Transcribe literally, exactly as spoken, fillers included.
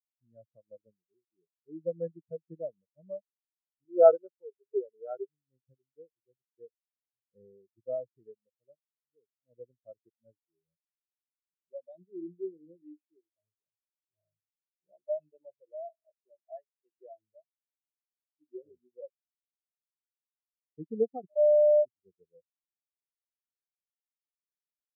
kimyasallardan dolayı oluyor. O yüzden bence kaliteli almak ama bunu yarına sorduğunda yani yarının mentalinde özellikle e, gıda şeylerinde falan alalım fark etmez diyor yani. Ya bence üründe ürüne değişiyor. Yani. Yani ben de mesela Ayçiçek yağında gidiyorum güzel. Peki ne fark ediyor?